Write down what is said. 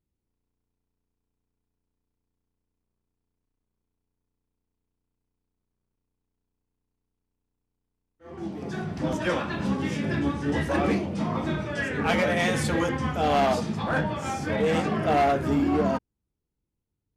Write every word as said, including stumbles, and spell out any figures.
Let's do it. Bobby? I got to answer with uh, in, uh, the. Uh